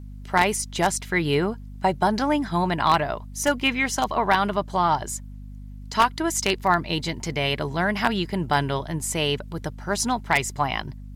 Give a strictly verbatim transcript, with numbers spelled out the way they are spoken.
Priced just for you by bundling home and auto, so give yourself a round of applause. Talk to a State Farm agent today to learn how you can bundle and save with the Personal Price Plan.